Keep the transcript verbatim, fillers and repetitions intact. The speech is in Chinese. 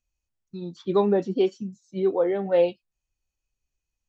你提供的这些信息，我认为